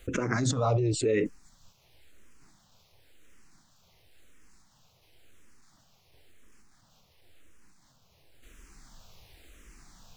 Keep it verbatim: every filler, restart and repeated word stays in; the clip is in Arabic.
بتاعك عايزه يبقى عامل ازاي؟